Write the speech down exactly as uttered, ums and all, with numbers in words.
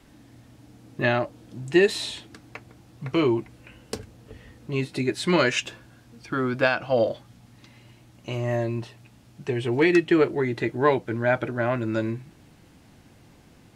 Now this boot needs to get smushed through that hole, and there's a way to do it where you take rope and wrap it around and then